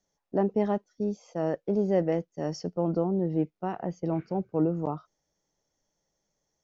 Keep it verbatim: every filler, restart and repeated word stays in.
L'impératrice Élisabeth, cependant, ne vit pas assez longtemps pour le voir.